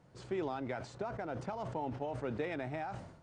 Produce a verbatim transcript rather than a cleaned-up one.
This feline got stuck on a telephone pole for a day and a half.